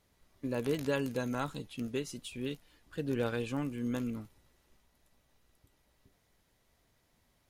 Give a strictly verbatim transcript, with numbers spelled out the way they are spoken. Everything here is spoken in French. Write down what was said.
La baie d'Al-Dammar est une baie située près de la région du même nom.